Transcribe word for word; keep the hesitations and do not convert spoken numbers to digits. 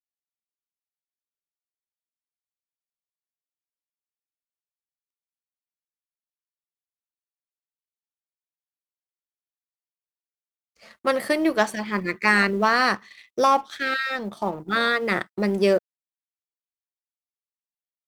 มันขึ้นอยู่กับสถานการณ์ว่า รอบข้างของบ้านน่ะมันเยอะ